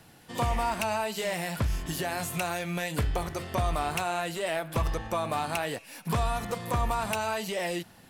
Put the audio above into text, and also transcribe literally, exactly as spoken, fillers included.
Помагає, я знаю, мені Бог допомагає, Бог допомагає, Бог допомагає.